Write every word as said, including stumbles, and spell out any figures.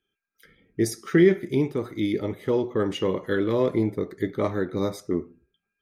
Is críoch iontach í an cheolchoirm seo ar lá iontach i gcathair Glasgow.